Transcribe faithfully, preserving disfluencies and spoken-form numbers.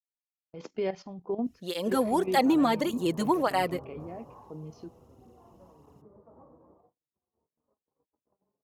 எங்க ஊர் தண்ணி மாதிரி எதுவும் வராது.